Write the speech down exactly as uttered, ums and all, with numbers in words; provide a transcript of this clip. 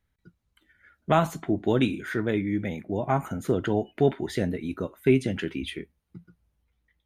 拉斯普伯里是位于美国阿肯色州波普县的一个非建制地区。